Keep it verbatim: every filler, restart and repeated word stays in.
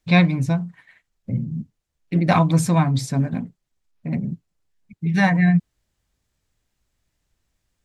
Gel bir insan. E, Bir de ablası varmış sanırım. E, Güzel yani.